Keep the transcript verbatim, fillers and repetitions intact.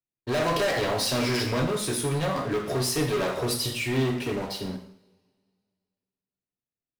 L'avocat et ancien juge Moineau se souvient le procès de la prostituée Clémentine.